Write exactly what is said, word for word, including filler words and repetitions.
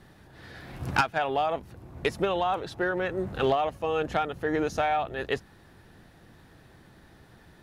I've had a lot of, it's been a lot of experimenting and a lot of fun trying to figure this out, and it, it's